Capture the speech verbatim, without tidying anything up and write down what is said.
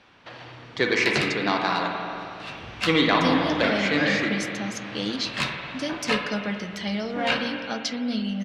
这个事情就闹大了，因为杨某本身是。Then took over the title writing, alternating